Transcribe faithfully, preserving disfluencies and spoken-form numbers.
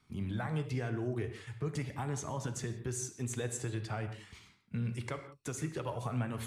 ihm lange Dialoge, wirklich alles auserzählt bis ins letzte Detail. Ich glaube, das liegt aber auch an meiner